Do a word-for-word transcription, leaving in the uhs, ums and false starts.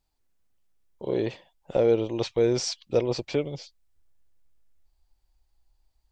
Uy, a ver, ¿los puedes dar las opciones?